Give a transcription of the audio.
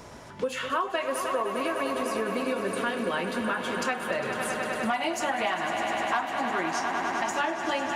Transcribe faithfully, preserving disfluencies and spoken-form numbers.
Which how Vegas Pro rearranges your video in the timeline to match your text edits. My name's Ariana. I'm from Greece. I started playing